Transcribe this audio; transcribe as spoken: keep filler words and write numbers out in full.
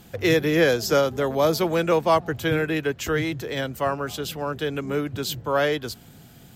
It is. Uh, there was a window of opportunity to treat, and farmers just weren't in the mood to spray. To